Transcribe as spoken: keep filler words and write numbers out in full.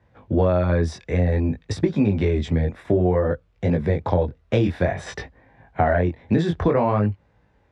was a speaking engagement for an event called A-Fest. All right. And this was put on